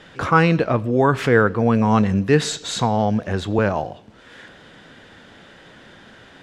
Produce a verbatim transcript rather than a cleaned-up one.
kind of warfare going on in this psalm as well.